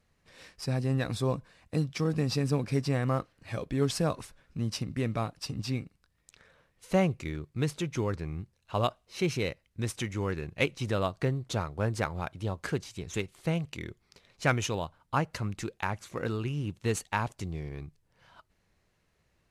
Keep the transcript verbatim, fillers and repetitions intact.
所以他今天讲说，哎 Jordan 先生，我可以进来吗？ Help yourself， 你请便吧，请进。 Thank you, Mister Jordan。 好了，谢谢 Mister Jordan。 哎，记得了，跟长官讲话一定要客气点，所以 Thank you。 下面说了， I come to ask for a leave this afternoon。